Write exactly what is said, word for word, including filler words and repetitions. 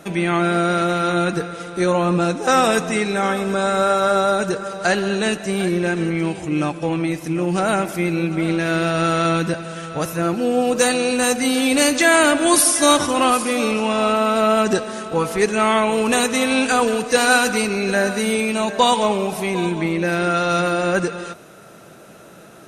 بعاد إرم ذات العماد التي لم يخلق مثلها في البلاد وثمود الذين جابوا الصخر بالواد وفرعون ذي الأوتاد الذين طغوا في البلاد